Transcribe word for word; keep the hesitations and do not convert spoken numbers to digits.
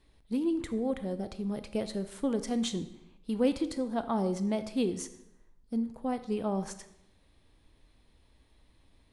Leaning toward her that he might get her full attention, he waited till her eyes met his, then quietly asked,